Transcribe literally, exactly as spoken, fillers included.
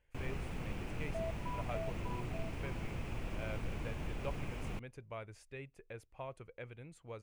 fails to make its case. The High Court ruled in February um, that the document submitted by the state as part of evidence was